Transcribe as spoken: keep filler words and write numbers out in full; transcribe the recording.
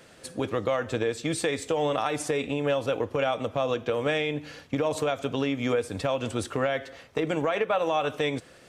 With regard to this, you say stolen, I say emails that were put out in the public domain. You'd also have to believe U S intelligence was correct. They've been right about a lot of things.